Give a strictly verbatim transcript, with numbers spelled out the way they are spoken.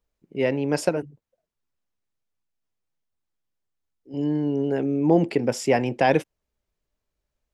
يعني مثلا. مم، ممكن، بس يعني انت عارف.